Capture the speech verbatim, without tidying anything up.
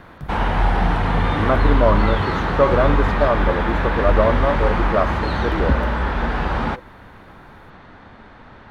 Il matrimonio suscitò grande scandalo, visto che la donna era di classe inferiore.